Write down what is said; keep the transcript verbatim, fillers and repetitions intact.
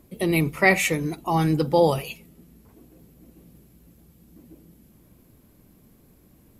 an impression on the boy.